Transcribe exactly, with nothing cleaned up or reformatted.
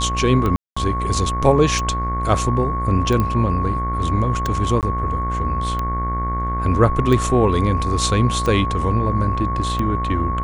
chamber music is as polished, affable and gentlemanly as most of his other productions, and rapidly falling into the same state of unlamented desuetude